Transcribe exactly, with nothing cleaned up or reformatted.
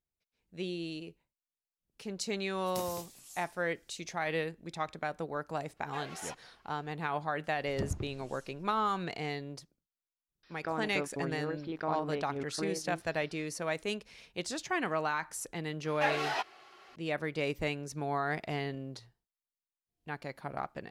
the continual effort to try to, we talked about the work-life balance yeah. um, and how hard that is being a working mom and my going clinics and then all the Doctor Seuss stuff that I do. So I think it's just trying to relax and enjoy the everyday things more and not get caught up in